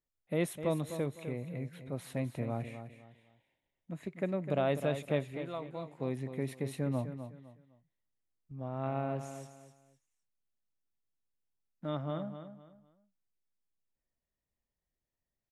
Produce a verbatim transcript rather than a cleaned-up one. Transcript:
Expo não sei o que. Expo Center, eu acho. Não fica no Brás, acho que é Vila alguma coisa que eu esqueci o nome. Mas. Aham.